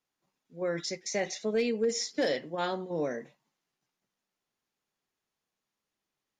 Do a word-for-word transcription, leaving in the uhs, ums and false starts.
were successfully withstood while moored.